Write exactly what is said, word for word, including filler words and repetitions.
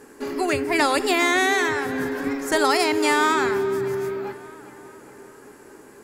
Có quyền thay đổi nha. Xin lỗi em nha.